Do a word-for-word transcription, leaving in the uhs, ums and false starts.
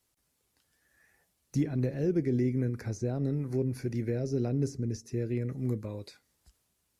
Die an der Elbe gelegenen Kasernen wurden für diverse Landesministerien umgebaut.